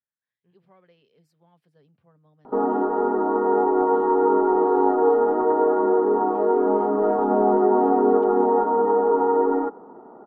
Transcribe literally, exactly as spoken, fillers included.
Mm-hmm. It probably is one of the important moments for you.